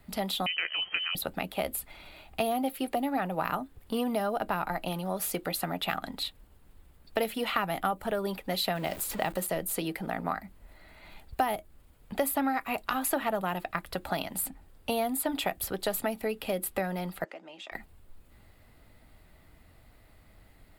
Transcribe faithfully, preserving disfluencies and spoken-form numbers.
intentional with my kids. And if you've been around a while, you know about our annual Super Summer Challenge. But if you haven't, I'll put a link in the show notes to the episode so you can learn more. But this summer, I also had a lot of active plans and some trips with just my three kids thrown in for good measure.